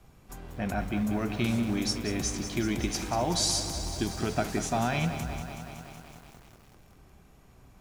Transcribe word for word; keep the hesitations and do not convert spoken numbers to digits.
And I've been working with the securities house to product design